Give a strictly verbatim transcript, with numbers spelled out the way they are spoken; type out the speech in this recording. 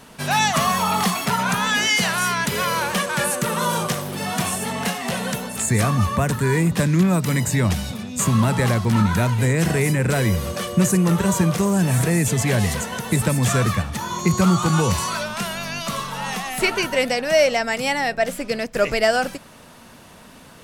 Seamos parte de esta nueva conexión. Sumate a la comunidad de R N Radio. Nos encontrás en todas las redes sociales. Estamos cerca. Estamos con vos. siete y treinta y nueve de la mañana, me parece que nuestro operador...